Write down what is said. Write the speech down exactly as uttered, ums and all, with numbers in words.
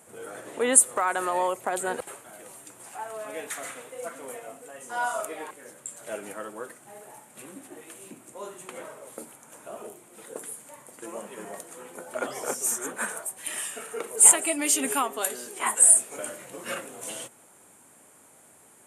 We just brought him a little present. I'll get it tucked away though. Nice. I'll give it here. Adam, you hard at work? Mm-hmm. Oh, did you win? Oh. They won. They won. Second mission accomplished. Yes.